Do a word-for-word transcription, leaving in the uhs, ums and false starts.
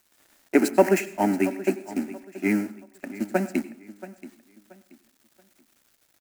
It was published on the eighteenth of June twenty twenty.